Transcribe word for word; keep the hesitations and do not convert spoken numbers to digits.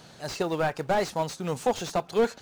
En schilderwerken Bijsmans doen een forse stap terug